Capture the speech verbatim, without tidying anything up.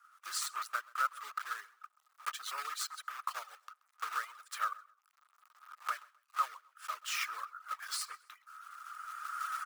This was that dreadful period, which has always since been called the Reign of Terror, when no one felt sure of his safety.